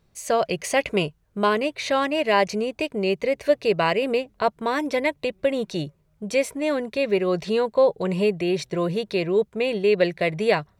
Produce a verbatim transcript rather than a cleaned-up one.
सौ इकसठ में, मानेकशॉ ने राजनीतिक नेतृत्व के बारे में अपमानजनक टिप्पणी की, जिसने उनके विरोधियों को उन्हें देशद्रोही के रूप में लेबल कर दिया।